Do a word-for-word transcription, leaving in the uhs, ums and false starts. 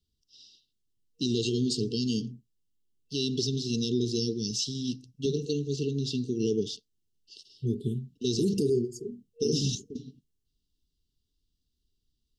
y los llevamos al baño. Y ahí empezamos a llenarlos de agua. Sí, yo creo que eran fácil unos cinco globos. Ok. Les di todo eso.